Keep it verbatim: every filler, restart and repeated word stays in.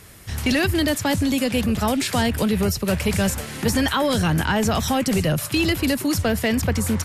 Die Löwen in der zweiten Liga gegen Braunschweig und die Würzburger Kickers müssen in Aue ran. Also auch heute wieder viele, viele Fußballfans bei diesem